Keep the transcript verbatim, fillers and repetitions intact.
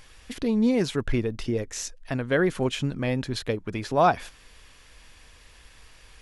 Fifteen years, repeated T X, and a very fortunate man to escape with his life.